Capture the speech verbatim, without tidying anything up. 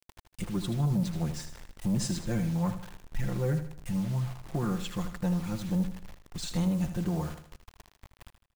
It was a woman's voice, and Missus Barrymore, paler and more horror-struck than her husband, was standing at the door.